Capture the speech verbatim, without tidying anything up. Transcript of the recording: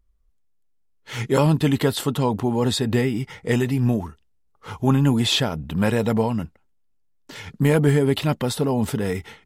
Jag har inte lyckats få tag på vare sig dig eller din mor. Hon är nog i Tchad med Rädda Barnen. Men jag behöver knappast tala om för dig